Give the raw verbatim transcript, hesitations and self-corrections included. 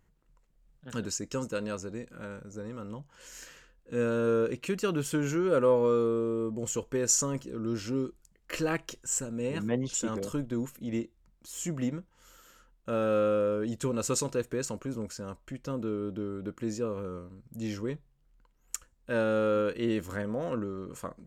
mmh. de ces quinze dernières années, euh, années maintenant. Euh, et que dire de ce jeu? Alors, euh, bon, sur P S cinq, le jeu claque sa mère. Magnifique, c'est un ouais. truc de ouf. Il est sublime. Euh, il tourne à soixante F P S en plus, donc c'est un putain de, de, de plaisir euh, d'y jouer. Euh, et vraiment, le, enfin,